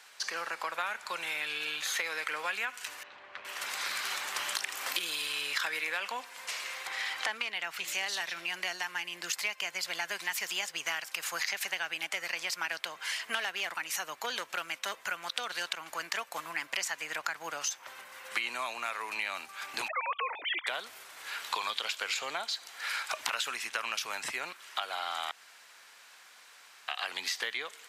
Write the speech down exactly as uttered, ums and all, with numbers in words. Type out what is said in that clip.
Quiero recordar con el C E O de Globalia y Javier Hidalgo. También era oficial la reunión de Aldama en Industria que ha desvelado Ignacio Díaz Vidart, que fue jefe de gabinete de Reyes Maroto. No la había organizado Koldo, prometo, promotor de otro encuentro con una empresa de hidrocarburos. Vino a una reunión de un fiscal con otras personas para solicitar una subvención a la, al Ministerio